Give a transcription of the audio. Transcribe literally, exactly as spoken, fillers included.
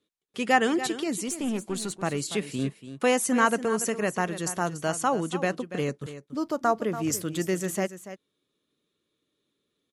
que garante que existem recursos para este fim, foi assinada pelo secretário de Estado da Saúde, Beto Preto. Do total previsto de dezessete